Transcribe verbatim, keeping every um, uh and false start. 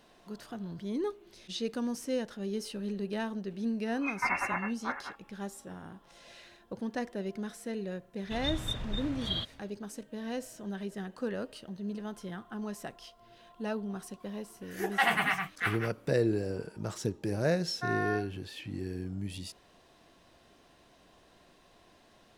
Godefroy de Montbine. J'ai commencé à travailler sur Hildegarde de Bingen, sur sa musique, grâce à, au contact avec Marcel Pérez en deux mille dix-neuf. Avec Marcel Pérez, on a réalisé un colloque en deux mille vingt et un à Moissac, là où Marcel Pérez est... Je m'appelle Marcel Pérez et je suis musicien.